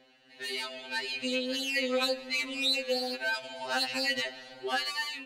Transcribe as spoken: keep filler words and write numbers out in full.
فيومئذ لا يعذب عذابه أحد ولا